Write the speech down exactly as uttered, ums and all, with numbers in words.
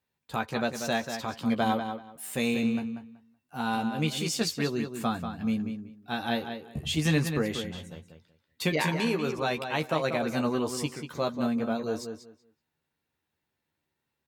talking about sex, talking about fame. Um, I mean, she's just really fun. I mean, I, I she's an inspiration, I think. To, yeah, to me, it was like, I felt like I was in a little secret club knowing about Liz.